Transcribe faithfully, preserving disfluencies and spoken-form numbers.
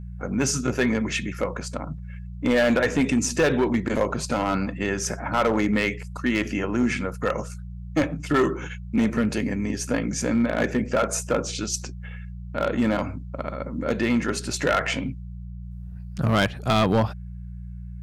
And this is the thing that we should be focused on. And I think instead what we've been focused on is how do we make, create the illusion of growth through knee printing and these things. And I think that's, that's just, uh, you know, uh, a dangerous distraction. All right. Uh, well,